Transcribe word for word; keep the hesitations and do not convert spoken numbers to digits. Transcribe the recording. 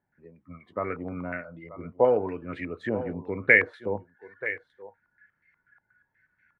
si parla di un, di un popolo, di una situazione, di un contesto